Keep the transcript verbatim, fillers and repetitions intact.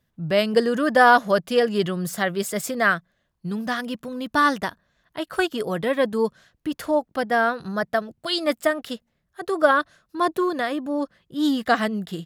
ꯕꯦꯡꯒꯂꯨꯔꯨꯗ ꯍꯣꯇꯦꯜꯒꯤ room service ꯑꯁꯤꯅ ꯅꯨꯡꯗꯥꯡꯒꯤ ꯄꯨꯡ ꯅꯤꯄꯥꯜꯗ ꯑꯩꯈꯣꯏꯒꯤ ꯑꯣꯔꯗꯔ ꯑꯗꯨ ꯄꯤꯊꯣꯛꯄꯗ ꯃꯇꯝ ꯀꯨꯏꯅ ꯆꯪꯈꯤ, ꯑꯗꯨꯒ ꯃꯗꯨꯅ ꯑꯩꯕꯨ ꯏ ꯀꯥꯍꯟꯈꯤ꯫